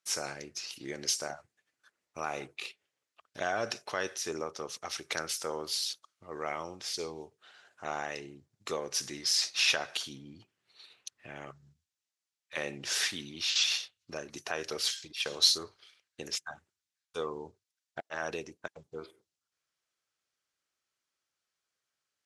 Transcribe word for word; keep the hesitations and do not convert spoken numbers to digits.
side. You understand? Like I had quite a lot of African stores around, so I got this shaki um, and fish, like the Titus fish also. You understand? So I added the Titus.